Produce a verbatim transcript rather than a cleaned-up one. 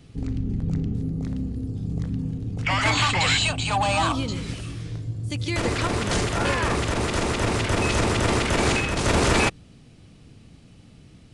Target spotted. Shoot your way out. Unit. Secure the compromised area.